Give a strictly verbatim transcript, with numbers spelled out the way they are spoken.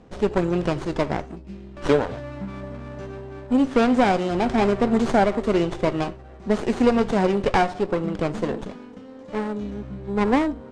के position cancel करवा दूं। क्यों मामा? मेरी फ्रेंड्स आ रही है ना खाने पर, मुझे सारा कुछ अरेंज करना है, बस इसलिए मैं चाह रही हूँ कि आज की अपॉइंटमेंट कैंसिल हो जाए। मामा